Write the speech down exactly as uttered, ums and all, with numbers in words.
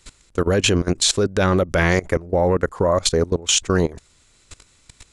The regiment slid down a bank and wallowed across a little stream.